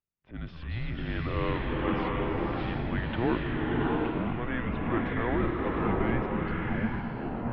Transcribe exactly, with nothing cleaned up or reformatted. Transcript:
Tennessee, and uh, let's see, we can talk. My name is Brett Tower.